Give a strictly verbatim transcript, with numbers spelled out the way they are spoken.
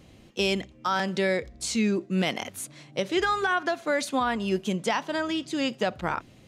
in under two minutes. If you don't love the first one, you can definitely tweak the prompt.